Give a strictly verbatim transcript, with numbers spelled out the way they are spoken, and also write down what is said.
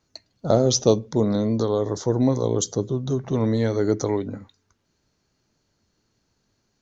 Ha estat ponent de la reforma de l'Estatut d'Autonomia de Catalunya.